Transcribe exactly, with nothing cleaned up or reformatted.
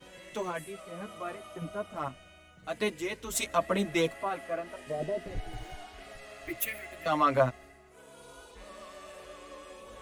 ਤੁਹਾਡੀ ਸਿਹਤ ਬਾਰੇ ਚਿੰਤਤ ਹਾਂ ਅਤੇ ਜੇ ਤੁਸੀਂ ਆਪਣੀ ਦੇਖਭਾਲ ਕਰਨ ਦਾ ਵਾਅਦਾ ਕਰਦੇ ਹੋ ਪਿੱਛੇ ਹਟ ਜਾਵਾਂਗਾ।